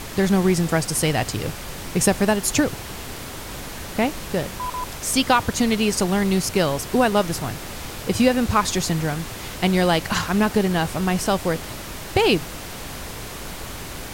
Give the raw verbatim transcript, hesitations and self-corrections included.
There's no reason for us to say that to you, except for that it's true. Okay, good. Seek opportunities to learn new skills. Ooh, I love this one. If you have imposter syndrome and you're like, oh, I'm not good enough, I'm my self-worth, babe,